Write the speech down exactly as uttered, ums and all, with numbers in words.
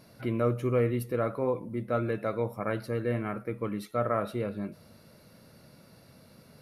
Indautxura iristerako bi taldeetako jarraitzaileen arteko liskarra hasia zen.